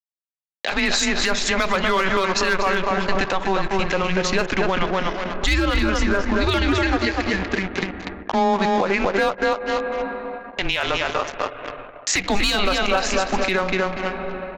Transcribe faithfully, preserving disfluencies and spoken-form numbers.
A ver, sí, ya, ya me apañó el poder ser radio con gente tan joven pinta en la universidad, pero bueno, bueno. Yo he ido a la universidad, cuando iba a la universidad había gente como de cuarenta. Genial, la verdad. Se comían las clases porque eran